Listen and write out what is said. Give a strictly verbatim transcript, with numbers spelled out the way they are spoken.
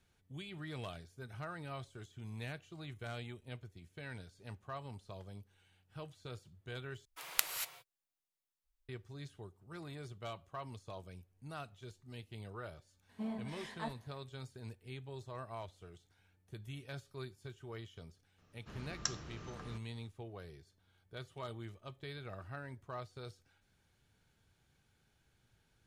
We realize that hiring officers who naturally value empathy, fairness, and problem solving helps us better. Police work really is about problem solving, not just making arrests. Yeah. Emotional I- intelligence enables our officers to de-escalate situations and connect with people in meaningful ways. That's why we've updated our hiring process